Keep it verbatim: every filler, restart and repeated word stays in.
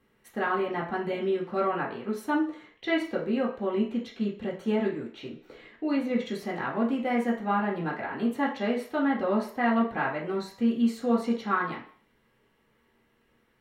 Stral je na pandemiju koronavirusa često bio politički pretjerujući. U izvješću se navodi da je zatvaranjima granica često nedostajalo pravednosti i suosjećanja.